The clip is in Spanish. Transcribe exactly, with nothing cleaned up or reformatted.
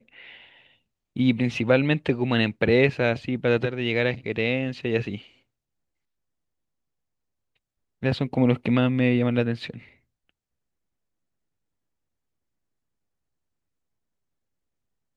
Y principalmente como en empresas, así, para tratar de llegar a gerencia y así. Esos son como los que más me llaman la atención.